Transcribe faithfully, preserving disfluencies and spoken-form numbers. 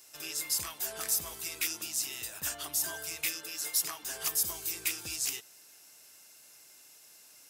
I'm smoke, I'm smoking doobies, yeah. I'm smoking doobies, I'm smoke, I'm smoking doobies, yeah.